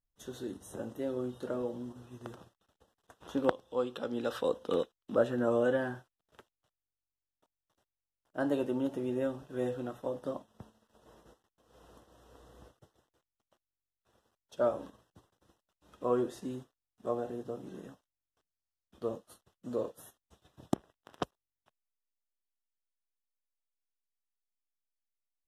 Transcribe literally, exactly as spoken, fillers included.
Yo soy Santiago y traigo un video. Chicos, hoy cambié la foto. Vayan ahora. Antes que termine este video, les voy a dejar una foto. Chao. Hoy sí, va a haber dos videos. Dos, dos.